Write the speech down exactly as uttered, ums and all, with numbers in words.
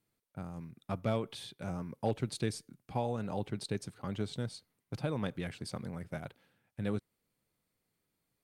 um, about um, altered states, Paul and Altered States of Consciousness. The title might be actually something like that. And it was